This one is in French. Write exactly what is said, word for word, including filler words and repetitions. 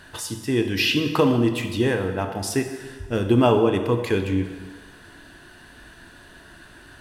l'université de Chine, comme on étudiait la pensée de Mao à l'époque du